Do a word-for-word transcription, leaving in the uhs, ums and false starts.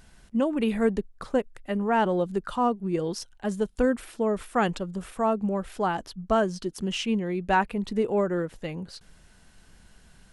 Nobody heard the click and rattle of the cogwheels as the third-floor front of the Frogmore Flats buzzed its machinery back into the order of things.